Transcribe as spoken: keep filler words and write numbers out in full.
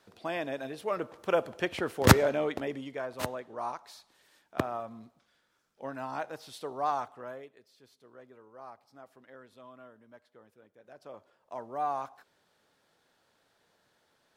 the planet. I just wanted to put up a picture for you. I know maybe you guys all like rocks um, or not. That's just a rock, right? It's just a regular rock. It's not from Arizona or New Mexico or anything like that. That's a, a rock.